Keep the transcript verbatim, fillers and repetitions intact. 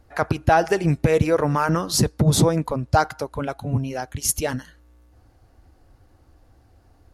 La capital del Imperio romano se puso en contacto con la comunidad cristiana.